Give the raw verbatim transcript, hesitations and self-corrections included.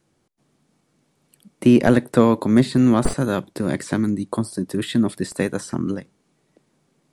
The Electoral Commission was set up to examine the constitution of the State Assembly.